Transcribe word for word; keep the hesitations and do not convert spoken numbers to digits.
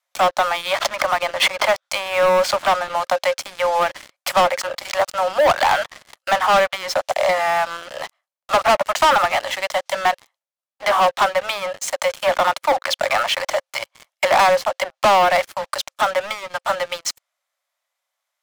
pratar man ju jättemycket om Agenda tjugo trettio och så fram emot att det är tio år kvar liksom till att nå målen. Men har det blivit så att eh, man pratar fortfarande om Agenda tjugo trettio, men det har pandemin sett ett helt annat fokus på Agenda tjugo trettio? Eller är det så att det bara är fokus på pandemin och pandemins